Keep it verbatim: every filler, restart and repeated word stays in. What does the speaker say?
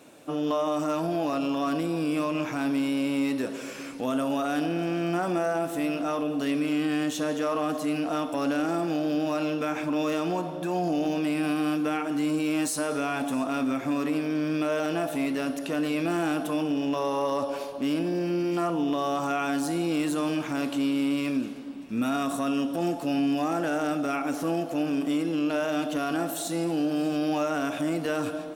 الله هو الغني الحميد ولو أن ما في الأرض من شجرة أقلام والبحر يمده من بعده سبعة أبحر ما نفدت كلمات الله إن الله عزيز حكيم ما خلقكم ولا بعثكم إلا كنفس واحدة